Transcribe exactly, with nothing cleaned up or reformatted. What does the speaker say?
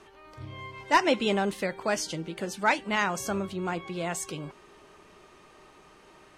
That may be an unfair question because right now some of you might be asking,